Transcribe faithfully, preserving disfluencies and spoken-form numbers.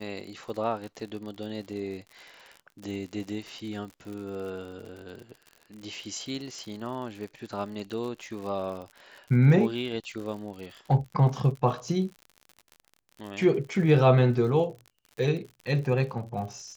Et il faudra arrêter de me donner des, des, des défis un peu euh, difficiles, sinon je vais plus te ramener d'eau, tu vas Mais pourrir et tu vas mourir. en contrepartie, Ouais. tu, tu lui ramènes de l'eau et elle te récompense.